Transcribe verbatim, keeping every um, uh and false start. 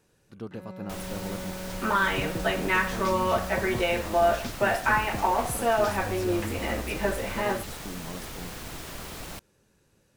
do devatenáctého ledna. My like natural everyday look, but I also have been using it because it has